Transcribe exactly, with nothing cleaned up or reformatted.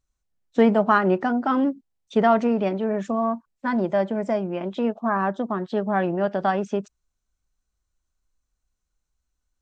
所以的话，你刚刚提到这一点，就是说，那你的就是在语言这一块儿啊，租房这一块儿有没有得到一些